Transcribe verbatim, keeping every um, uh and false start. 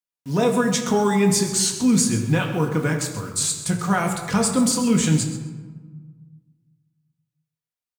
Leverage Corient's exclusive network of experts to craft custom solutions